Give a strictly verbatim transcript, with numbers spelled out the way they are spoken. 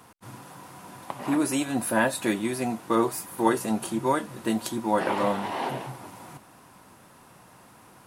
He was even faster using both voice and keyboard than keyboard alone.